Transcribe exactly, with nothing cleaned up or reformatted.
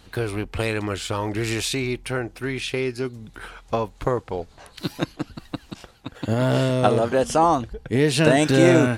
because we played him a song. Did you see he turned three shades of of purple? uh, I love that song. Isn't, Thank you. Uh,